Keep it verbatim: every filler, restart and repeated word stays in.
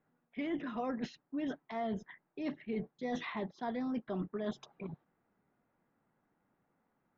His heart squeezed as if his chest had suddenly compressed it.